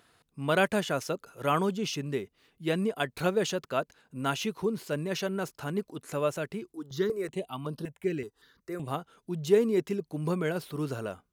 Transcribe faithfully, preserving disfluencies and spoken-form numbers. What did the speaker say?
मराठा शासक राणोजी शिंदे यांनी अठराव्या शतकात नाशिकहून संन्याशांना स्थानिक उत्सवासाठी उज्जैन येथे आमंत्रित केले, तेव्हा उज्जैन येथील कुंभमेळा सुरू झाला.